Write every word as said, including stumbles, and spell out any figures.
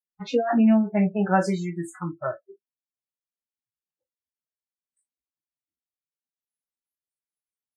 Actually, let me know if anything causes you discomfort.